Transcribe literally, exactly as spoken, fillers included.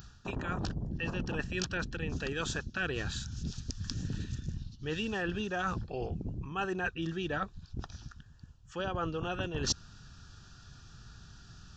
es de trescientas treinta y dos hectáreas. Medina Elvira o Madinat Elvira fue abandonada en el